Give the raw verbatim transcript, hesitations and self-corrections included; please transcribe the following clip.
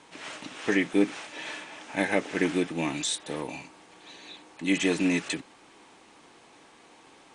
pretty good. I have pretty good ones, so you just need to